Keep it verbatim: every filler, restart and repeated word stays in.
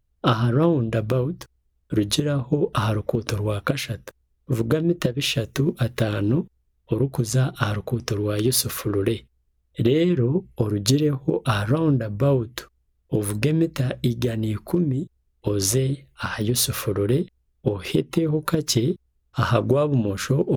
aha roundabout rugiraho aha ruguuto rwa kashatu vuga mita bishatu ataano orukuza aha ruguuto rwa Yusufu Lule. Reero orugireho aha roundabout ovuge mita igana ikumi oze aha Yusufu Lule oheteho kakye aha gwa bumosho